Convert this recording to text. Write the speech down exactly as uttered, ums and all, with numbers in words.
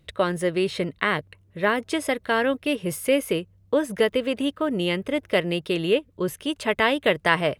कॉन्ज़र्वेशन act राज्य सरकारों के हिस्से से उस गतिविधि को नियंत्रित करने के लिए उसकी छटाई करता है।